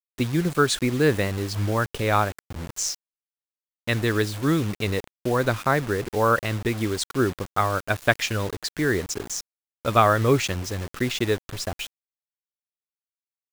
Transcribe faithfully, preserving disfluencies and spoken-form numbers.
The universe we live in is more chaotic than this, and there is room in it for the hybrid or ambiguous group of our affectional experiences, of our emotions and appreciative perception.